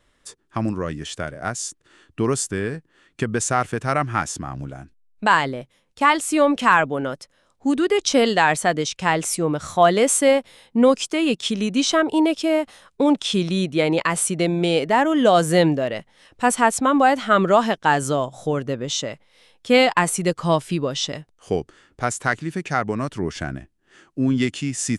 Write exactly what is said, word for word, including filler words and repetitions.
همون رایج‌تره است. درسته؟ که به صرفه ترم هست معمولاً. بله. کلسیم کربنات. حدود چهل درصدش کلسیم خالصه. نکته کلیدیش هم اینه که اون کلید یعنی اسید معده رو لازم داره. پس حتما باید همراه غذا خورده بشه که اسید کافی باشه. خب، پس تکلیف کربنات روشنه. اون یکی سی